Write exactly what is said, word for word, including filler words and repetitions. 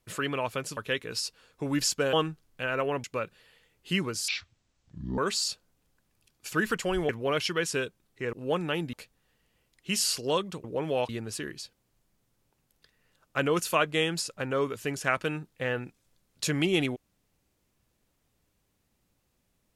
Freeman offensive Markakis, who we've spent on, and I don't want to, but he was worse. Three for twenty-one, he had one extra base hit. He had one ninety. He slugged one walk in the series. I know it's five games. I know that things happen, and to me anyway,